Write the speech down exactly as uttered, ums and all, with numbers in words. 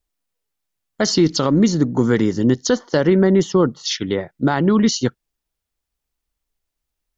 Ass yettɣemmiz deg ubrid, nettat terra iman-is ur d-tecliɛ, meɛna ul-is yeqqim.